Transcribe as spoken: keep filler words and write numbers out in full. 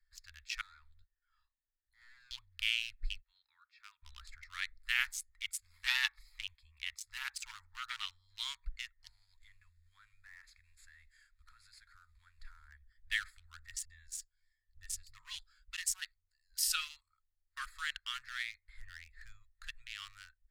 molested a child. All gay people are child molesters, right? That's, it's that thinking. It's that sort of, we're going to lump it all into one basket and say, because this occurred one time, therefore this is, this is the rule. But it's like, so our friend Andre Henry, who couldn't be on the